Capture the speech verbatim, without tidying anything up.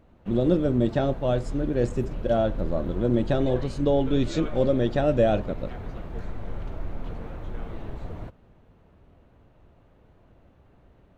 bulanır ve mekan partisinde bir estetik değer kazandırır ve mekanın ortasında olduğu için o da mekana değer katar.